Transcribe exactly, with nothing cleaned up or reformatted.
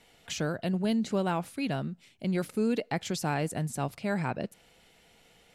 and when to allow freedom in your food, exercise, and self-care habits.